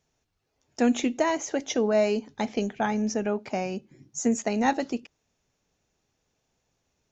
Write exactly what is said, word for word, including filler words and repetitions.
Don't you dare switch away. I think rhymes are okay, since they never decay.